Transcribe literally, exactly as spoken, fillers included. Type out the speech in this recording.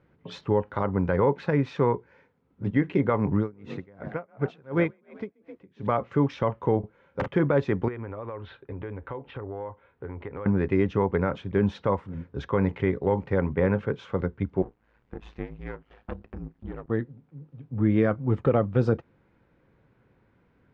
store carbon dioxide. So the U K government really needs to get a grip, which in a way takes about full circle. They're too busy blaming others and doing the culture war than getting on with the day job and actually doing stuff mm. that's going to create long-term benefits for the people that stay here. You know, we, we, uh, we've got a visit